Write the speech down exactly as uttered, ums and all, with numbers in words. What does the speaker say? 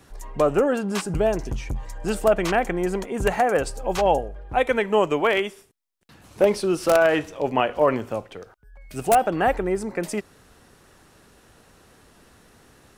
But there is a disadvantage. This flapping mechanism is the heaviest of all. I can ignore the weight thanks to the size of my ornithopter. The flapping mechanism consists